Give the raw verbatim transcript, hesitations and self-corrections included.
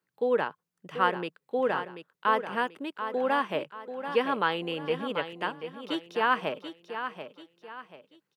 कूड़ा, धार्मिक कूड़ा, आध्यात्मिक कूड़ा है। यह मायने नहीं रखता कि क्या है।